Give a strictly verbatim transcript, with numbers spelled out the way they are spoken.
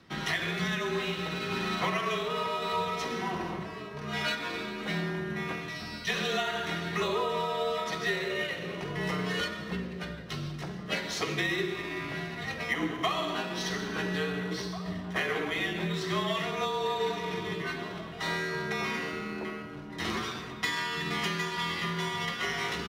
Someday your boat certainly does, and a wind's gonna blow.